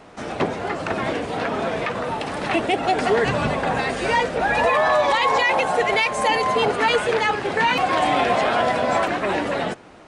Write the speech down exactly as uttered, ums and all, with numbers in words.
You guys can bring your life jackets to the next set of teams racing. That would be great.